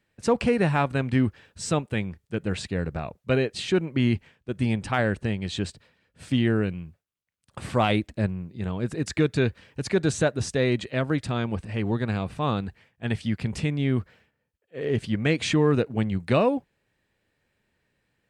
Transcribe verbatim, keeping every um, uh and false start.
It's okay to have them do something that they're scared about, but it shouldn't be that the entire thing is just fear and fright. And you know, it's it's good to it's good to set the stage every time with, hey, we're going to have fun. And if you continue, if you make sure that when you go,